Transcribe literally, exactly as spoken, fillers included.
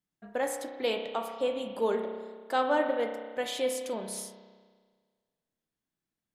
breastplate of heavy gold covered with precious stones.